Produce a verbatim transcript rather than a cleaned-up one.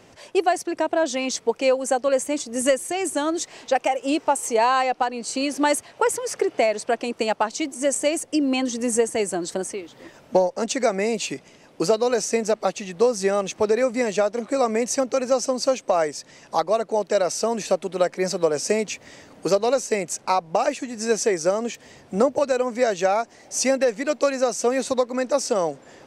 E vai explicar para a gente, porque os adolescentes de dezesseis anos já querem ir passear, ir a Parintins, mas quais são os critérios para quem tem a partir de dezesseis e menos de dezesseis anos, Francisco? Bom, antigamente, os adolescentes a partir de doze anos poderiam viajar tranquilamente sem autorização dos seus pais. Agora, com a alteração do Estatuto da Criança e Adolescente, os adolescentes abaixo de dezesseis anos não poderão viajar sem a devida autorização e a sua documentação.